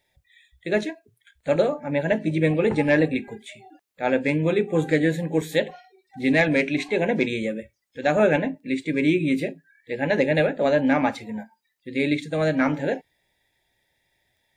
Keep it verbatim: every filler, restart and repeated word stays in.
ঠিক আছে, ধরো আমি এখানে পিজি বেঙ্গলি জেনারেলে ক্লিক করছি, তাহলে বেঙ্গলি পোস্ট গ্রাজুয়েশন কোর্সের জেনারেল মেরিট লিস্টে এখানে বেরিয়ে যাবে। তো দেখো এখানে লিস্টে বেরিয়ে গিয়েছে, তো এখানে দেখে নেবে তোমাদের নাম আছে কিনা। যদি এই লিস্টে তোমাদের নাম থাকে